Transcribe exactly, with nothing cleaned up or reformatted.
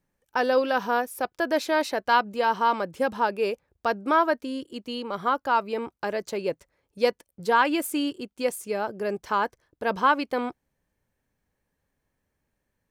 अलौलः सप्तदश शताब्द्याः मध्यभागे पद्मावती इति महाकाव्यम् अरचयत्, यत् जायसी इत्यस्य ग्रन्थात् प्रभावितम्।